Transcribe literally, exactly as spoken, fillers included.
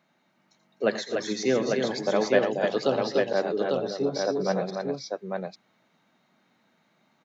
L'exposició estarà oberta a tota la ciutat durant les seves setmanes.